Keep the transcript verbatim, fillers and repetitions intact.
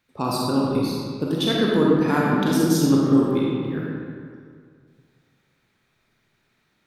Possibilities, but the checkerboard pattern doesn't seem appropriate here.